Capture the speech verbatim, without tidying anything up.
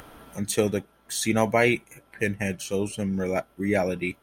Until the Cenobite Pinhead shows him reality.